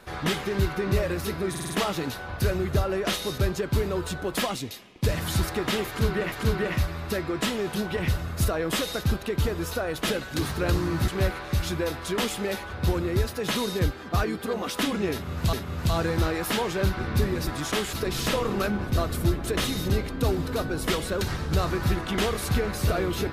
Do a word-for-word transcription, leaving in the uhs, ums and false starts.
Nigdy, nigdy nie rezygnuj z marzeń. Trenuj dalej, aż pot będzie płynął ci po twarzy. Te wszystkie dni w klubie, w klubie, te godziny długie stają się tak krótkie, kiedy stajesz przed lustrem. Uśmiech, szyderczy uśmiech, bo nie jesteś durniem, a jutro masz turniej. Arena jest morzem, ty jeździsz jesteś sztormem, a twój przeciwnik to łódka bez wioseł. Nawet wilki morskie stają się